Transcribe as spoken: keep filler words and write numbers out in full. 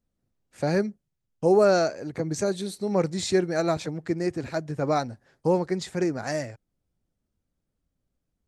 فاهم؟ هو اللي كان بيساعد جون سنو ما رضيش يرمي، قال عشان ممكن نقتل حد تبعنا. هو ما كانش فارق معاه.